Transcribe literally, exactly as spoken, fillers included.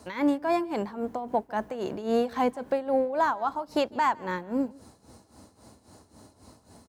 นะอันนี้ก็ยังเห็นทำตัวปกติดีใครจะไปรู้ล่ะว่าเขาคิดแบบนั้น